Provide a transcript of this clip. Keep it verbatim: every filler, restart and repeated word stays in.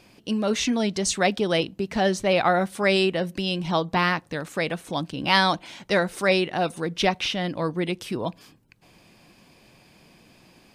emotionally dysregulate because they are afraid of being held back. They're afraid of flunking out. They're afraid of rejection or ridicule.